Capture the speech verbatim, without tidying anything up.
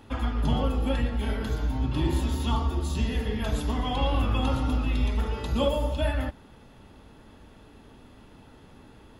This is something serious for all of us believers. No better.